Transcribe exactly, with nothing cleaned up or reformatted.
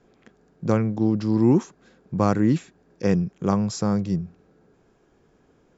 Dangojiru Barfi and Lasagne